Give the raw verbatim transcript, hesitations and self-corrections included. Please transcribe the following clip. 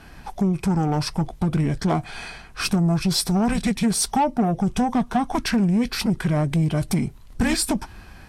kulturološkog podrijetla, što može stvoriti tjeskobu oko toga kako će liječnik reagirati. Pristup